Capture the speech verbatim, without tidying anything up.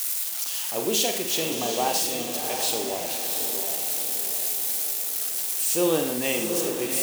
I wish I could change my last name to X or Y. Fill in the name with a big